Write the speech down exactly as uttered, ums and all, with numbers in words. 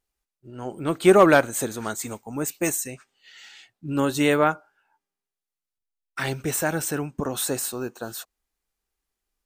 no, no quiero hablar de seres humanos, sino como especie, nos lleva a empezar a hacer un proceso de transformación.